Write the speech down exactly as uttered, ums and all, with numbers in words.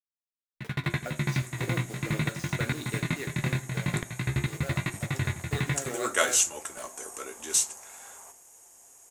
There were guys smoking out there, but it just,